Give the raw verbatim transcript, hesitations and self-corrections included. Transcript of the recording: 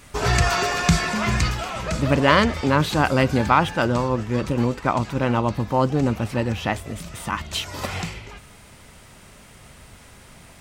Dobar dan, naša letnja bašta od ovog trenutka otvorena ovo popodne pa sve do šesnaest sati.